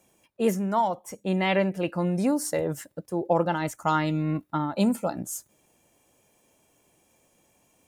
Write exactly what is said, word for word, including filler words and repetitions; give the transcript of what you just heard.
is not inherently conducive to organized crime uh, influence.